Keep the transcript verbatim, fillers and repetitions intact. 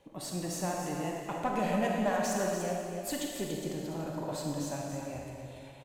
osmdesát devět a pak hned následně, co ti ty děti do toho roku osmdesát devět?